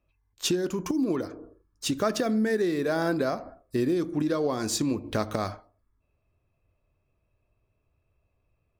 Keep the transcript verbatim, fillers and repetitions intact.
Kyetutumula kika kya mmere eranda era ekulira wansi mu ttaka.